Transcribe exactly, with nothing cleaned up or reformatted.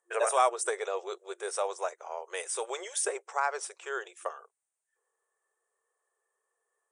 That's what I was thinking of with, with this. I was like, oh, man. So when you say private security firm,